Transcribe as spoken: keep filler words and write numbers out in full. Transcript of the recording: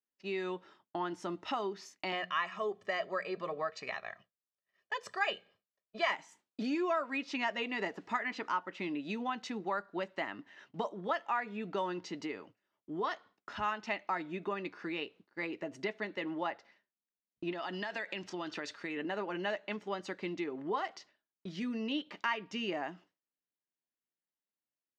you on some posts, and I hope that we're able to work together. That's great. Yes, you are reaching out. They know that it's a partnership opportunity. You want to work with them, but what are you going to do? What content are you going to create? Great. That's different than what, you know, another influencer has created, another what another influencer can do. What unique idea